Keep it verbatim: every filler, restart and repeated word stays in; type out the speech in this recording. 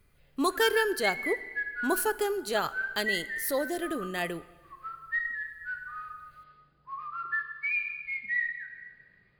ముకర్రం జాకు ముఫఖం జా అనే సోదరుడు ఉన్నాడు.